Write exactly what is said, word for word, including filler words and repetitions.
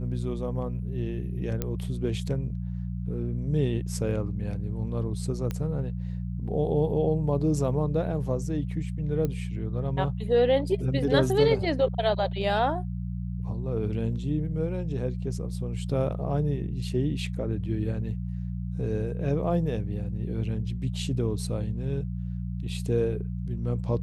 Biz o zaman e, yani otuz beşten e, mi sayalım yani? Onlar olsa zaten hani o, o- o olmadığı zaman da en fazla iki üç bin lira düşürüyorlar Ya ama biz öğrenciyiz. ben Biz nasıl biraz da vereceğiz o paraları ya? vallahi öğrenci mi öğrenci herkes sonuçta aynı şeyi işgal ediyor yani. Ee, ev aynı ev yani öğrenci bir kişi de olsa aynı işte bilmem